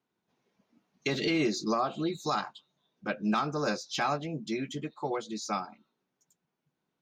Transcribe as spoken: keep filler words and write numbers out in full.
It is largely flat, but nonetheless challenging due to the course design.